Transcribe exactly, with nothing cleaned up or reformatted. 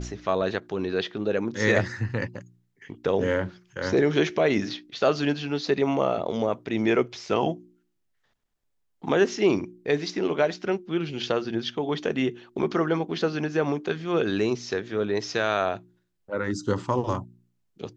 sem falar japonês, acho que não daria muito É, certo. Então, é, é. seriam os dois países. Estados Unidos não seria uma, uma primeira opção, mas assim, existem lugares tranquilos nos Estados Unidos que eu gostaria. O meu problema com os Estados Unidos é muita violência, violência. Era isso que eu ia falar.